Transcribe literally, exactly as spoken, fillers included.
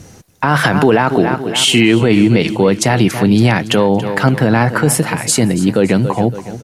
阿罕布拉谷是位于美国加利福尼亚州康特拉科斯塔县的一个人口普